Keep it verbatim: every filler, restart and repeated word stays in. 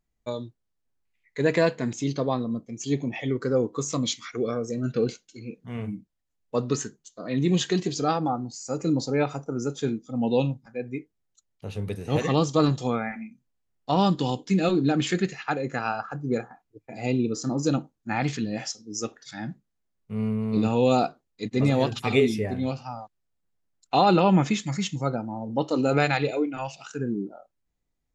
كده كده التمثيل طبعا، لما التمثيل يكون حلو كده والقصه مش محروقه زي ما انت قلت، امم يعني بتبسط. يعني دي مشكلتي بصراحه مع المسلسلات المصريه، حتى بالذات في في رمضان والحاجات دي. عشان هو بتتحرق. خلاص بقى انتوا يعني، اه انتوا هابطين قوي. لا مش فكره الحرق كحد بيحرق- بيحرقها لي، بس انا قصدي انا انا عارف اللي هيحصل بالظبط، فاهم؟ اللي امم هو الدنيا قصدك ما واضحه قوي، تتفاجئش الدنيا يعني. واضحه. اه اللي هو ما فيش ما فيش مفاجاه، ما هو البطل ده باين عليه قوي ان هو في اخر ال...